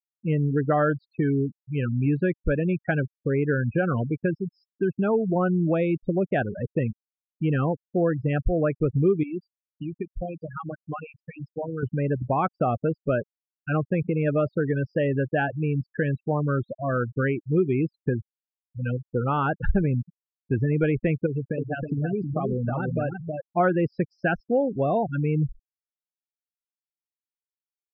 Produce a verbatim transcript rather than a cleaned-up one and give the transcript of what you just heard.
in regards to, you know, music, but any kind of creator in general, because it's there's no one way to look at it, I think. You know, for example, like with movies, you could point to how much money Transformers made at the box office, but I don't think any of us are going to say that that means Transformers are great movies, because, you know, they're not. I mean, does anybody think those are fantastic movies? Probably not. But, but are they successful? Well, I mean,